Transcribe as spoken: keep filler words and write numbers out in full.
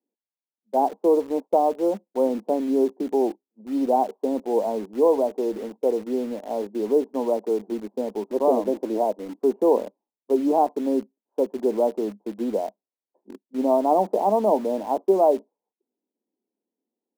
that sort of nostalgia, where in ten years people view that sample as your record instead of viewing it as the original record who the sample's from. Which will eventually happen. For sure. But you have to make such a good record to do that. You know, and I don't, I don't know, man. I feel like